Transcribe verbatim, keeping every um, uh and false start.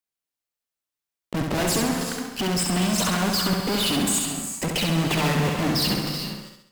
The desert gives man's eyes with visions, the camel driver answered.